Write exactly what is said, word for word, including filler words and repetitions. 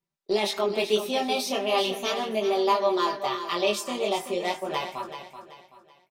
Las competiciones se realizaron en el lago Malta, al este de la ciudad polaca.